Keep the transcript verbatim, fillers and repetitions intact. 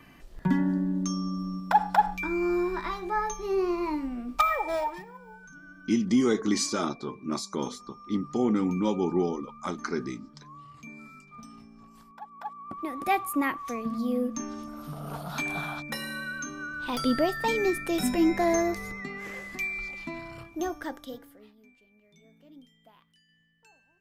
Oh, I love him. Il dio eclissato, nascosto, impone un nuovo ruolo al credente. No, that's not for you. Happy birthday, Mister Sprinkles. No cupcake for you, Ginger. You're getting fat.